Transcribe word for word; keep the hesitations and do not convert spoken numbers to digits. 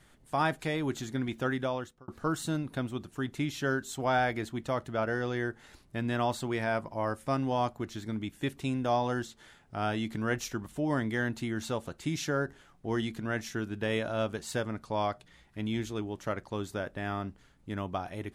five K, which is going to be thirty dollars per person, comes with the free T-shirt, swag, as we talked about earlier. And then also we have our Fun Walk, which is going to be fifteen dollars. Uh, you can register before and guarantee yourself a T-shirt, or you can register the day of at seven o'clock, and usually we'll try to close that down, you know, by eight